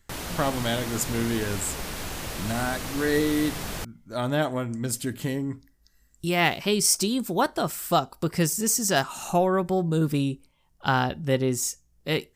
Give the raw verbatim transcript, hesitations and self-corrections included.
problematic this movie is not great. On that one, Mister King. Yeah, hey Steve, what the fuck? Because this is a horrible movie uh, that is... It,